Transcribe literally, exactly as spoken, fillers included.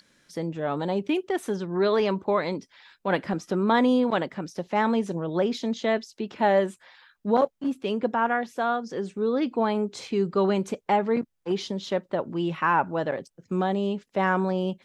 syndrome. And I think this is really important when it comes to money, when it comes to families and relationships, because what we think about ourselves is really going to go into every relationship that we have, whether it's with money, family,